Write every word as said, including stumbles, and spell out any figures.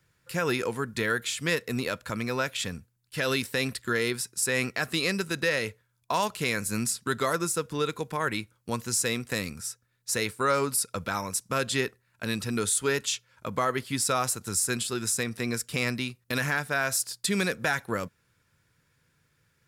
Kelly over Derek Schmidt in the upcoming election. Kelly thanked Graves, saying, "At the end of the day, all Kansans, regardless of political party, want the same things. Safe roads, a balanced budget, a Nintendo Switch, a barbecue sauce that's essentially the same thing as candy, and a half-assed two-minute back rub."